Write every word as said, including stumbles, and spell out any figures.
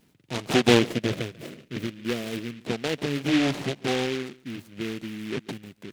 on football in defense. As in, yeah, as in, from my point of view, football is very opinionated.